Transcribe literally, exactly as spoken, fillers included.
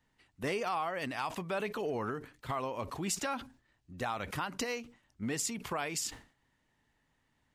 They are, in alphabetical order, Carlo Acquista, Dauda Conte, Missy Price,